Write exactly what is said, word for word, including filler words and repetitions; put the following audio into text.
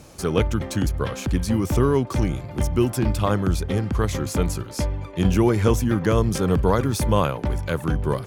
This electric toothbrush gives you a thorough clean with built-in timers and pressure sensors. Enjoy healthier gums and a brighter smile with every brush.